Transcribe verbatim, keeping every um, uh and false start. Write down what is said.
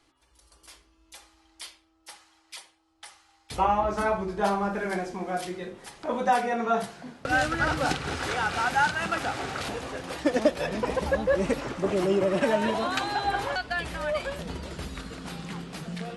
ආසා බුදුදහම අතර වෙනස් මොකක්ද කියලා. ඔය පුතා කියන්න බෑ. ඒ අසාධාරණයි මචං. බකේ ලීර ගන්නකො.